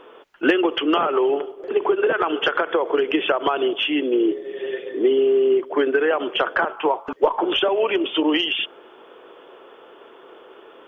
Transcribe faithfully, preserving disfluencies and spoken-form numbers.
Lengo tunalo ni kuendelea na mchakato wa kurejesha amani nchini, ni kuendelea mchakato wa kumshauri msuluhishi